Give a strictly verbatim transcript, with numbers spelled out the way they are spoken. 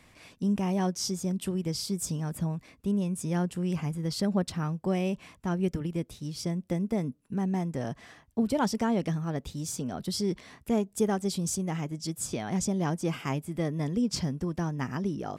应该要事先注意的事情哦，从低年级要注意孩子的生活常规，到阅读力的提升等等，慢慢的，我觉得老师刚刚有一个很好的提醒哦，就是在接到这群新的孩子之前、哦、要先了解孩子的能力程度到哪里哦。